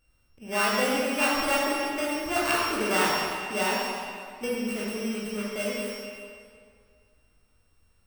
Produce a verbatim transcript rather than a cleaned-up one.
Why then did not let us think so after that? Yes, Lincoln continued to her face.